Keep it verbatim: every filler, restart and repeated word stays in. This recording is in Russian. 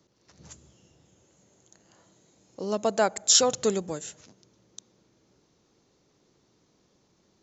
loboda к черту любовь